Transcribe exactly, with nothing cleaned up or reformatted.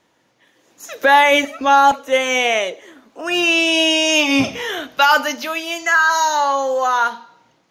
Space Mountain! Wee! Bowser Junior, no!